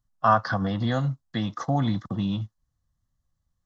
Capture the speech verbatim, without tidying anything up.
A. Chamäleon, B. Kolibri.